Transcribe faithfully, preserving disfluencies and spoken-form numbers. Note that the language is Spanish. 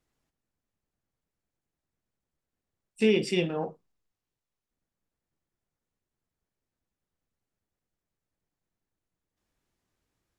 Sí, sí, me,